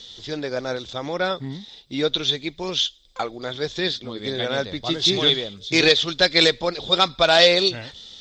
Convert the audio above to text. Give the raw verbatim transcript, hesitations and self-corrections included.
de ganar el Zamora ¿Mm? y otros equipos algunas veces lo que quieren ganar el Pichichi vale, sí, y sí. resulta que le pone, juegan para él. Sí.